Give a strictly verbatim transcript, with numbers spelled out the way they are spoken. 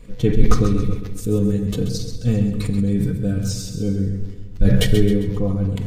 typically filamentous and can move about through bacterial gliding.